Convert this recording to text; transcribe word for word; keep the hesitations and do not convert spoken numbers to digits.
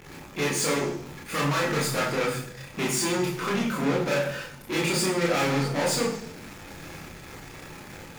And so, from my perspective, it seemed pretty cool, but interestingly, I was also